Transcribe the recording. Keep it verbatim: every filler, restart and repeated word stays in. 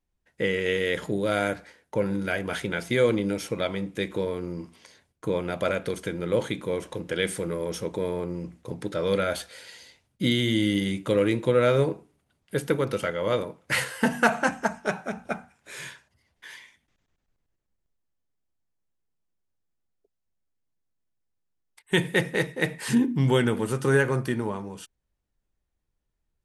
eh, jugar con la imaginación y no solamente con, con aparatos tecnológicos, con teléfonos o con computadoras. Y colorín colorado, este cuento se ha acabado. Bueno, pues otro día continuamos.